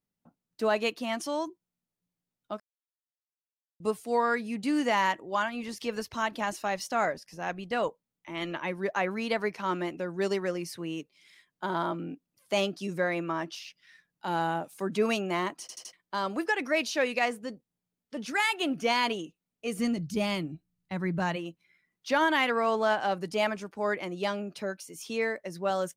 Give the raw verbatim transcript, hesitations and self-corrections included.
Do I get canceled? Okay. Before you do that, why don't you just give this podcast five stars? Because that'd be dope. And I re- I read every comment. They're really, really sweet. Um, thank you very much uh, for doing that. Um, we've got a great show, you guys. The the Dragon Daddy is in the den, everybody. John Iadarola of The Damage Report and the Young Turks is here, as well as